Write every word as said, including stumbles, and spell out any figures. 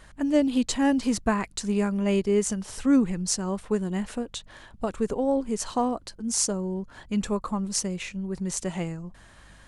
and then he turned his back to the young ladies and threw himself with an effort, but with all his heart and soul, into a conversation with Mister Hale.